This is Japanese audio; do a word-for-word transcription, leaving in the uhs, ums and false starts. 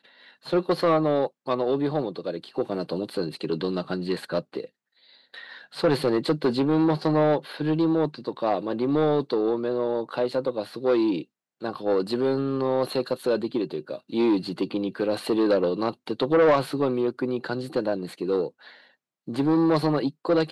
それこそあの、あの、オービー 訪問とかで聞こうかなと思ってたんですけど、どんな感じですかって。そうですよね。ちょっと自分もその、フルリモートとか、まあ、リモート多めの会社とかすごい、なんかこう、自分の生活ができるというか、悠々自適に暮らせるだろうなってところはすごい魅力に感じてたんですけど、自分もその一個だけ